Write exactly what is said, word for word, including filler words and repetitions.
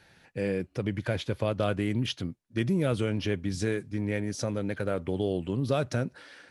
Ee, tabii birkaç defa daha değinmiştim. Dedin ya az önce bize dinleyen insanların ne kadar dolu olduğunu. Zaten